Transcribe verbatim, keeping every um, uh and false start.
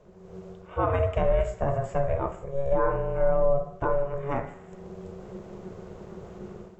How many calories does a serving of Yang Rou Tang have?